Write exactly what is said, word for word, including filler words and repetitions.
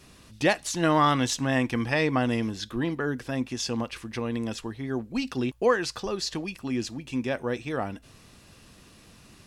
Debts no honest man can pay. My name is Greenberg. Thank you so much for joining us. We're here weekly, or as close to weekly as we can get right here on